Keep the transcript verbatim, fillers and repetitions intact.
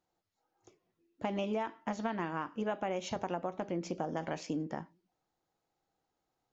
Penella es va negar i va aparèixer per la porta principal del recinte.